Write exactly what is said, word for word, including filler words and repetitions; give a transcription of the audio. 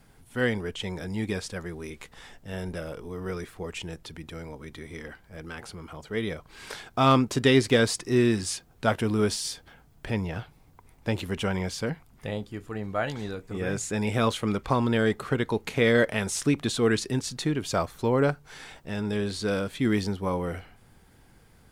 Very enriching, a new guest every week, and uh, we're really fortunate to be doing what we do here at Maximum Health Radio. Um, today's guest is Doctor Luis Pena. Thank you for joining us, sir. Thank you for inviting me, Doctor Yes, Ray. And he hails from the Pulmonary Critical Care and Sleep Disorders Institute of South Florida, and there's a few reasons why we're